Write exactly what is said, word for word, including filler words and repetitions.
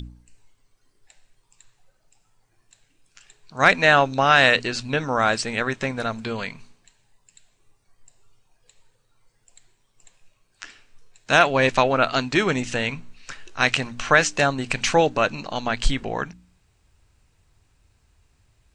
Right now, Maya is memorizing everything that I'm doing. That way, if I want to undo anything, I can press down the control button on my keyboard.